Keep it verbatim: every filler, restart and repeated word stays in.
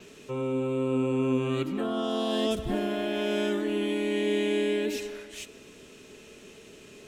Should not perish.